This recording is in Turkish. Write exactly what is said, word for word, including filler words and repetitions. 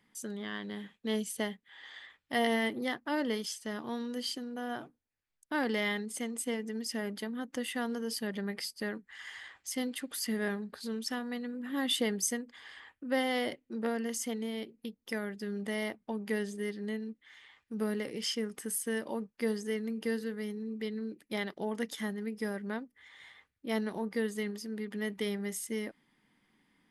yani. Neyse. Ee, Ya öyle işte. Onun dışında öyle yani. Seni sevdiğimi söyleyeceğim. Hatta şu anda da söylemek istiyorum. Seni çok seviyorum kuzum. Sen benim her şeyimsin. Ve böyle seni ilk gördüğümde o gözlerinin böyle ışıltısı, o gözlerinin göz bebeğinin benim yani orada kendimi görmem. Yani o gözlerimizin birbirine değmesi,